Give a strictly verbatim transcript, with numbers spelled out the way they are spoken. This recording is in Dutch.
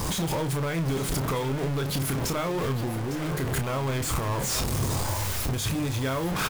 nog overeind durft te komen omdat je vertrouwen een behoorlijke knauw heeft gehad. Misschien is jouw